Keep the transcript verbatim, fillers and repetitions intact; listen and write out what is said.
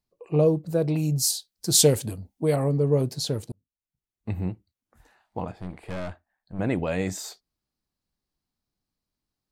lope that leads to serfdom. We are on the road to serfdom. Mm-hmm. Well, I think uh, in many ways,